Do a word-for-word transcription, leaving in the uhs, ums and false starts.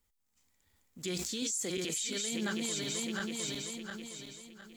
Děti se těšily na koniec.